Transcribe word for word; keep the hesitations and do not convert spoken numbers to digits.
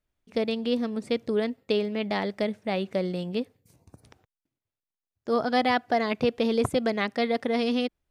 करेंगे हम उसे तुरंत तेल में डालकर फ्राई कर लेंगे। तो अगर आप पराठे पहले से बनाकर रख रहे हैं